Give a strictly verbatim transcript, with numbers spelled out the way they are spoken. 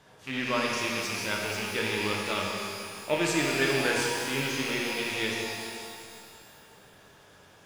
few running sequence examples and getting your work done. Obviously in the middle there's the industry leading indicators